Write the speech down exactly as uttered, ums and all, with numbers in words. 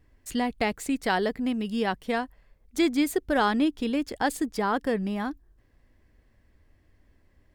जिसलै टैक्सी चालक ने मिगी आखेआ जे जिस पुराने किले च अस जा करने आं,